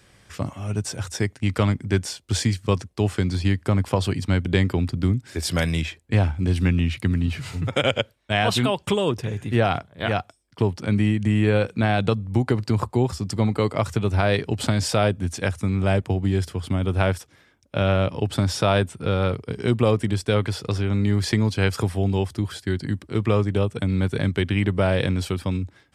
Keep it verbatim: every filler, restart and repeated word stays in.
Van, oh, dit is echt sick. Hier kan ik, dit is precies wat ik tof vind. Dus hier kan ik vast wel iets mee bedenken om te doen. Dit is mijn niche. Ja, dit is mijn niche. Ik heb mijn niche gevonden. nou ja, Pascal toen, Kloot heet die. Ja, ja. ja, klopt. En die, die, uh, nou ja, dat boek heb ik toen gekocht. Toen kwam ik ook achter dat hij op zijn site... Dit is echt een lijpe hobbyist volgens mij. Dat hij heeft uh, op zijn site... Uh, uploadt hij dus telkens als hij een nieuw singeltje heeft gevonden of toegestuurd. Uploadt hij dat. En met de M P drie erbij en een soort van...